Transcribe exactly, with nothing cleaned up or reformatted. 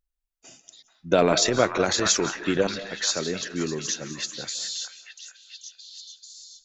De la seva classe sortiren excel·lents violoncel·listes.